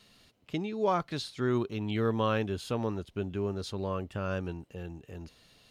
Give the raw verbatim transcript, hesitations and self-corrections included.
Can you walk us through, in your mind, as someone that's been doing this a long time and, and, and